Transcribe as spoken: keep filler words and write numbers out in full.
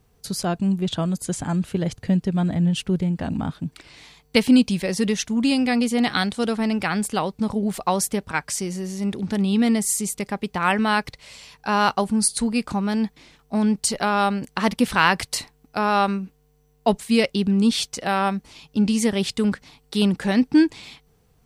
zu sagen, wir schauen uns das an, vielleicht könnte man einen Studiengang machen? Definitiv. Also der Studiengang ist eine Antwort auf einen ganz lauten Ruf aus der Praxis. Es sind Unternehmen, es ist der Kapitalmarkt äh, auf uns zugekommen und ähm, hat gefragt, ähm, ob wir eben nicht äh, in diese Richtung gehen könnten.